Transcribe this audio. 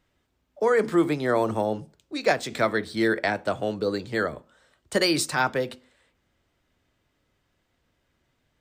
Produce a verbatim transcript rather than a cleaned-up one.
or improving your own home, we got you covered here at the Home Building Hero. Today's topic